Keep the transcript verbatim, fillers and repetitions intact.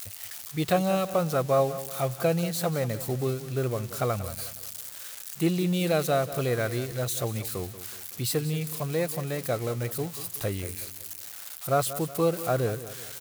बिथाङा पान्जाबाव आफगानि सामलायनायखौबो लोरबां खालामो। दिल्लीनि राजा फोलेरारि राजथावनिखौ बिसोरनि खनले खनले गाग्लोबनायखौ होबथायो। राजपुतफोर आरो